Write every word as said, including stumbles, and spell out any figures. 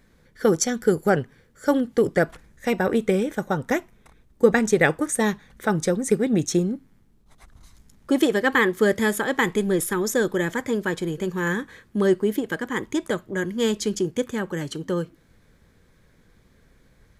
khẩu trang khử khuẩn, không tụ tập, khai báo y tế và khoảng cách của Ban Chỉ đạo Quốc gia phòng chống dịch covid mười chín. Quý vị và các bạn vừa theo dõi bản tin mười sáu giờ của Đài Phát thanh và Truyền hình Thanh Hóa. Mời quý vị và các bạn tiếp tục đón nghe chương trình tiếp theo của đài chúng tôi.